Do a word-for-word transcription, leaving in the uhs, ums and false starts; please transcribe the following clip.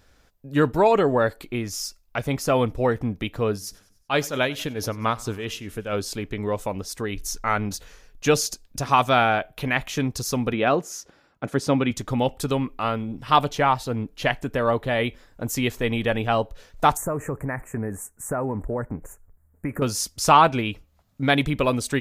Your broader work is, I think, so important because isolation is a massive issue for those sleeping rough on the streets, and just to have a connection to somebody else and for somebody to come up to them and have a chat and check that they're okay and see if they need any help, that social connection is so important. Because sadly, many people on the street